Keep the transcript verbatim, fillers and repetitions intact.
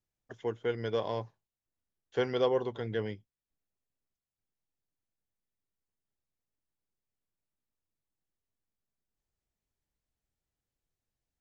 عارفه الفيلم ده، اه. الفيلم ده برضو كان جميل.